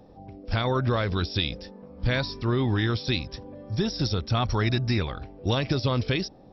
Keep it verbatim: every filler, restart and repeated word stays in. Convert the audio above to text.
Power driver seat, pass-through rear seat. This is a top-rated dealer. Like us on Facebook.